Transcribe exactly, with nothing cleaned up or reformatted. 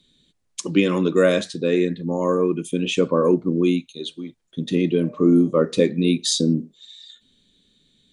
being on the grass today and tomorrow to finish up our open week as we continue to improve our techniques and